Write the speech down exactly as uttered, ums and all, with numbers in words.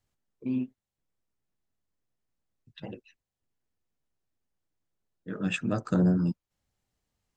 E, cara, eu acho bacana, né?